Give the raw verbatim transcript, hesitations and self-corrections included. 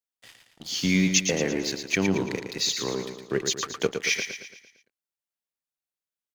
Huge areas of jungle get destroyed for its production.